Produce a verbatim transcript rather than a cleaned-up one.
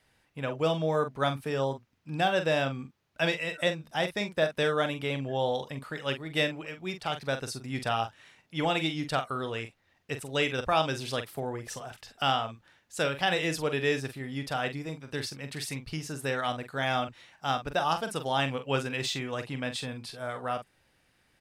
you know, Wilmore, Brumfield, none of them. I mean, and I think that their running game will increase. Like, again, we talked about this with Utah. You want to get Utah early. It's later. The problem is there's like four weeks left. Um, so it kind of is what it is if you're Utah. I do think that there's some interesting pieces there on the ground. Uh, but the offensive line was an issue, like you mentioned, uh, Rob.